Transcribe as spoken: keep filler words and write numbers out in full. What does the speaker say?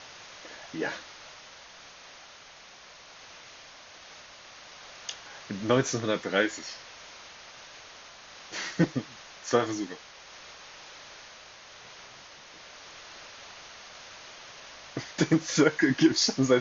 Ja. neunzehnhundertdreißig. Zwei Versuche. Den Circle gibt's schon seit